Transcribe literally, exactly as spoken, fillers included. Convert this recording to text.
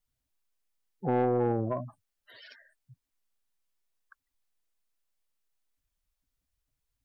Oo.